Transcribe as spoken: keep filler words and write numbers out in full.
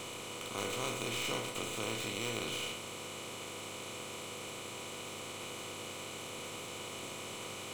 I've had this job for thirty years.